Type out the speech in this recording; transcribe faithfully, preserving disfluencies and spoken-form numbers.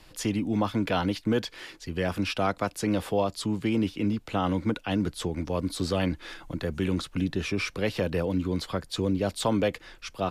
C D U machen gar nicht mit. Sie werfen Stark-Watzinger vor, zu wenig in die Planung mit einbezogen worden zu sein. Und der bildungspolitische Sprecher der Unionsfraktion, Jat Zombeck, sprach